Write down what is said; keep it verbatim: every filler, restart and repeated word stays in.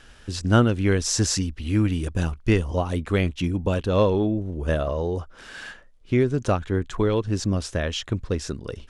There's none of your sissy beauty about Bill, I grant you, but oh, well. Here the doctor twirled his mustache complacently.